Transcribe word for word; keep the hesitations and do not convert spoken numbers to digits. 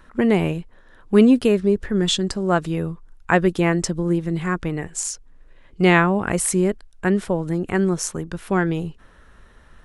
Renee, when you gave me permission to love you, I began to believe in happiness. Now I see it unfolding endlessly before me.